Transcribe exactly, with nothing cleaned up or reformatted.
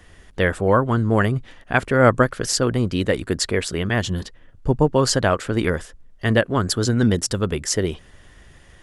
Therefore, one morning, after a breakfast so dainty that you could scarcely imagine it, Popopo set out for the earth, and at once was in the midst of a big city.